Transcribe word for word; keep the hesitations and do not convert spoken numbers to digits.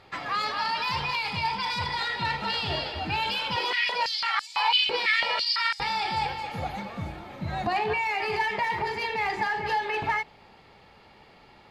पहले